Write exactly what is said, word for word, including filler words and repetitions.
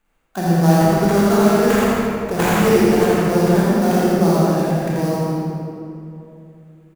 Eine weitere Besonderheit ist, dass hier in einem Soldaten überall überall worden.